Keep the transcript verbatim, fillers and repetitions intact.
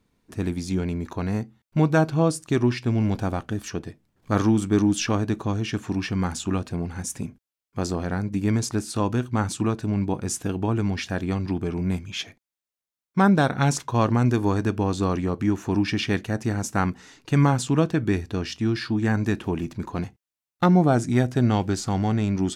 تلویزیونی میکنه، مدت هاست که رشدمون متوقف شده و روز به روز شاهد کاهش فروش محصولاتمون هستیم و ظاهراً دیگه مثل سابق محصولاتمون با استقبال مشتریان روبرو نمیشه. من در اصل کارمند واحد بازاریابی و فروش شرکتی هستم که محصولات بهداشتی و شوینده تولید میکنه. اما وضعیت نابسامان این روزها